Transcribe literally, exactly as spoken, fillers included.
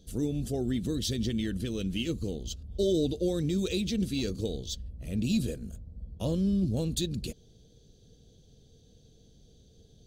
room for reverse-engineered villain vehicles, old or new agent vehicles, and even unwanted guests.